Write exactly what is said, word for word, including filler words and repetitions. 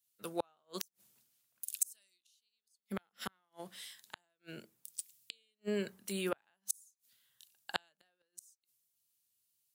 the world. So she was talking about how um, in the U S uh, there was